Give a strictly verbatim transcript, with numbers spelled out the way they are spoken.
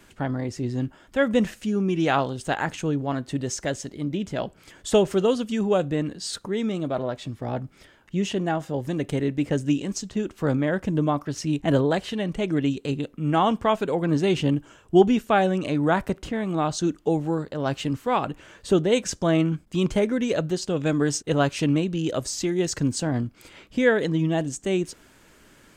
primary season, there have been few media outlets that actually wanted to discuss it in detail. So for those of you who have been screaming about election fraud, you should now feel vindicated because the Institute for American Democracy and Election Integrity, a nonprofit organization, will be filing a racketeering lawsuit over election fraud. So they explain the integrity of this November's election may be of serious concern. Here in the United States,